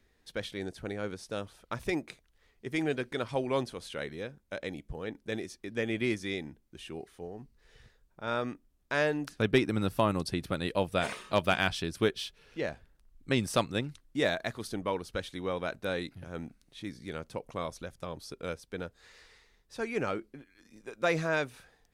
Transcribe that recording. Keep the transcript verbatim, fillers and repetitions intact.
especially in the twenty over stuff. I think if England are going to hold on to Australia at any point, then it's then it is in the short form. Um, and they beat them in the final T twenty of that of that Ashes, which yeah means something. Yeah, Eccleston bowled especially well that day. Yeah. Um, she's you know top class left arm uh, spinner. So you know they have